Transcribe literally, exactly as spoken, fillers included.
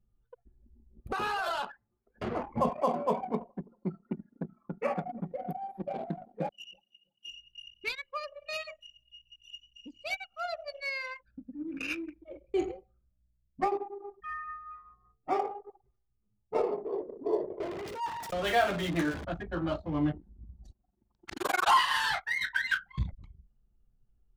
Oh, they gotta be here. I think they're messing with me.